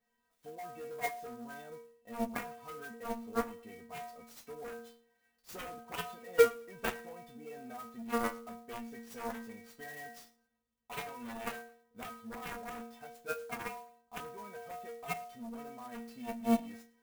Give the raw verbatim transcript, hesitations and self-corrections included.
four gigabytes of RAM, and one hundred forty gigabytes of storage. So the question is, is this going to be enough to give us a basic Cinerixing experience? I don't know. That's why I want to test this out. I'm going to hook it up to one of my T Vs.